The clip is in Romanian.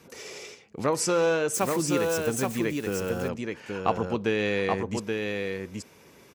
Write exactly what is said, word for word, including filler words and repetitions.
Vreau să, să aflu direct, să te întreb direct, direct, direct, apropo de... Apropo de